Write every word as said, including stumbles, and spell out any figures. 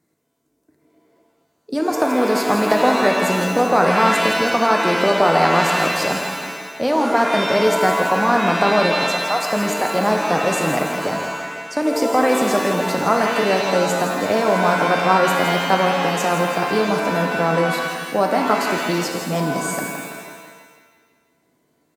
Ilmastonmuutos on mitä konkreettisimmin globaali haaste, joka vaatii globaaleja vastauksia. E U on päättänyt edistää koko maailman tavoitetason nostamista ja näyttää esimerkkiä. Se on yksi Pariisin sopimuksen allekirjoittajista ja E U-maat ovat vahvistaneet tavoitteen saavuttaa ilmastoneutraalius vuoteen kaksituhattaviisikymmentä mennessä.